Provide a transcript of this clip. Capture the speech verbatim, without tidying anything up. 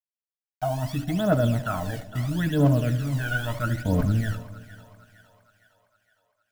A una settimana dal Natale, i due devono raggiungere la California.